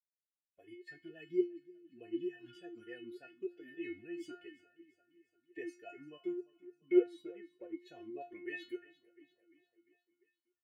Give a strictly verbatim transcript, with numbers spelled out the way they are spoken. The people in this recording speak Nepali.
परीक्षाका लागि मैले आशा गरे अनुसारको तयारी हुनै सकेन। त्यसकारण म त डरसरी परीक्षामा प्रवेश गरेँ।